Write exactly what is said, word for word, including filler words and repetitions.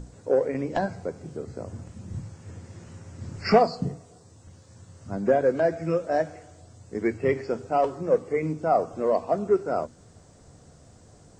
or any aspect of yourself. Trust it. And that imaginal act, if it takes a thousand or ten thousand or a hundred thousand,